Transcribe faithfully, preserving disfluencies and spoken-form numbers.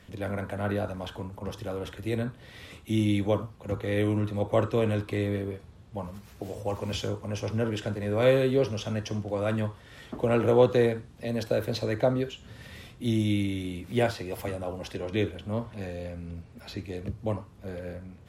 de la Gran Canaria, además con, con los tiradores que tienen. Y bueno, creo que un último cuarto en el que, bueno, hubo jugar con, eso, con esos nervios que han tenido a ellos, nos han hecho un poco de daño con el rebote en esta defensa de cambios y, y han seguido fallando algunos tiros libres, ¿no? Eh, así que, bueno, eh,